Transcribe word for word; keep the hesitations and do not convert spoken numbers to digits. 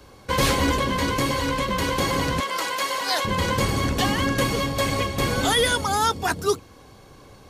Ayam apa tuh?